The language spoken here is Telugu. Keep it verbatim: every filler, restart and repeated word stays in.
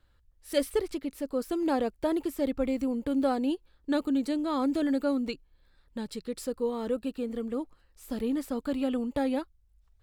శస్త్రచికిత్స కోసం నా రక్తానికి సరిపడేది ఉంటుందా అని నాకు నిజంగా ఆందోళనగా ఉంది. నా చికిత్సకు ఆరోగ్య కేంద్రంలో సరైన సౌకర్యాలు ఉంటాయా?